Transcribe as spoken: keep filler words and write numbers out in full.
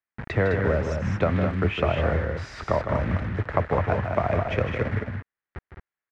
Terry West, Dunfermline, Scotland. The couple had five children.